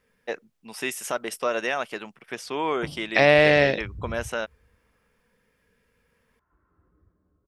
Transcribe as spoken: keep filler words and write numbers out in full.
É, não sei se você sabe a história dela, que é de um professor, que ele, É, ele começa.